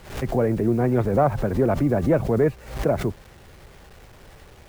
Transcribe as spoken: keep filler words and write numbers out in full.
De cuarenta y un años de edad perdió la vida ayer jueves tras su